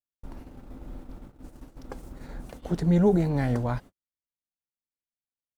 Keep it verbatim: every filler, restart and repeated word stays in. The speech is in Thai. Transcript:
กูจะมีลูกยังไงวะ